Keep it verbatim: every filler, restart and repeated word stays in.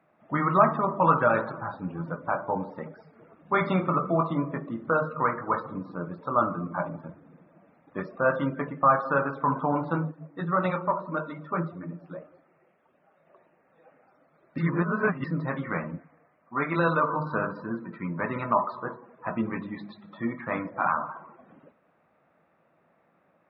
We would like to apologise to passengers at platform six, waiting for the fourteen fifty First Great Western service to London Paddington. This thirteen fifty-five service from Taunton is running approximately twenty minutes late. The result of recent heavy rain, regular local services between Reading and Oxford have been reduced to two trains per hour.